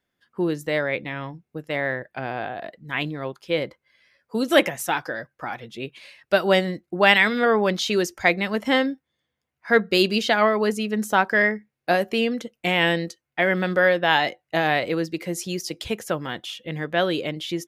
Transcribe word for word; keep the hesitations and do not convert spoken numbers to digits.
who is there right now with their uh, nine-year-old kid, who's like a soccer prodigy. But when when I remember when she was pregnant with him, her baby shower was even soccer uh, themed, and I remember that uh, it was because he used to kick so much in her belly, and she's